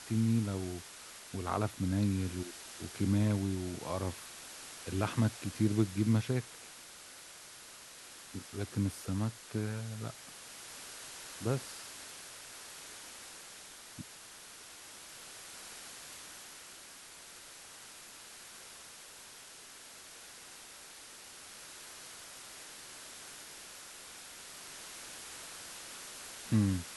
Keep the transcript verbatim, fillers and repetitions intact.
في نيلة و والعلف منيل و وكيماوي وقرف، اللحمة الكتير بتجيب مشاكل، لكن السمك لأ، بس. إمم.